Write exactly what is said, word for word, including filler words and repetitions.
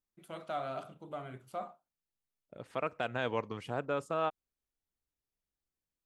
اتفرجت على اخر كوبا امريكا صح؟ اتفرجت على النهاية برضه، مش هدا بس أنا